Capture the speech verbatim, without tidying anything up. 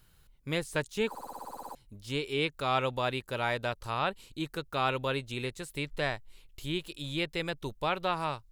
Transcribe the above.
में सच्चैं खुश आं जे एह् कारोबारी कराए दा थाह्‌र इक कारोबारी जिले च स्थित ऐ। ठीक इ'यै ते में तुप्पा 'रदा हा।